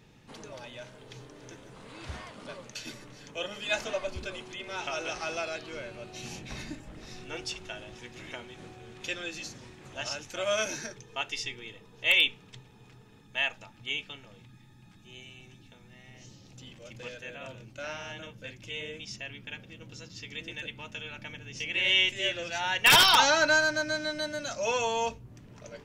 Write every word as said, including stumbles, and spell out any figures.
Noia. Ho rovinato la battuta di prima alla, alla radio Eva. Non citare altri programmi. Che non esistono. Altro. Fatti seguire. Ehi! Merda, vieni con noi. Vieni con me. Ti porterò, Ti porterò lontano perché mi servi per aprire un passaggio segreto in Harry Potter e la camera dei segreti. Lo sai. No! No, no, no, no, no, no, no, no. Oh! Vabbè.